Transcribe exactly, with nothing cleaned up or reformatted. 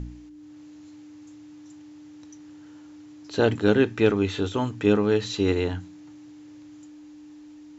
царь горы первый сезон первая серия